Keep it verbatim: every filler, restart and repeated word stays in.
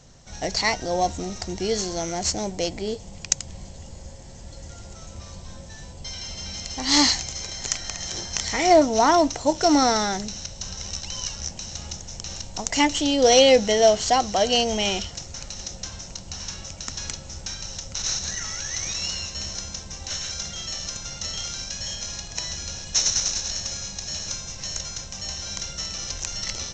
attack go up and confuses them. That's no biggie. Ah, tired of wild Pokemon. I'll capture you later, Billo. Stop bugging me.